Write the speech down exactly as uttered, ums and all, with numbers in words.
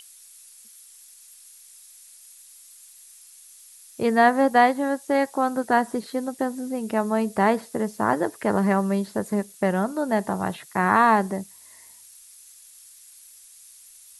E na verdade você, quando tá assistindo, pensa assim, que a mãe tá estressada, porque ela realmente tá se recuperando, né? Tá machucada.